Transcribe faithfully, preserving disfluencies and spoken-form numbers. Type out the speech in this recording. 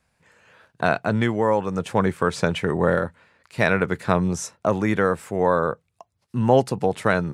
Uh, a new world in the twenty-first century where Canada becomes a leader for multiple trends